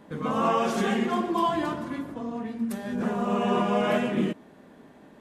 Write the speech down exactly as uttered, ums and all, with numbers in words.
Facendo moja tre fuori in terra.